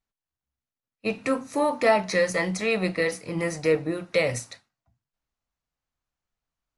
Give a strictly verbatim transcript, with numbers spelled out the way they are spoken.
He took four catches and three wickets in his debut Test.